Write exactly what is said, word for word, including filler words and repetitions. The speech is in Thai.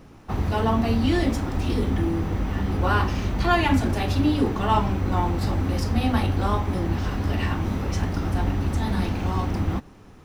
เราลองไปยื่นสมัครที่อื่นดูนะหรือว่าถ้าเรายังสนใจที่นี่อยู่ก็ลองลองส่งเรซูเม่มาอีกรอบนึงนะคะเพื่อทางบริษัทเขาจะแบบพิจารณาอีกรอบนึงเนาะ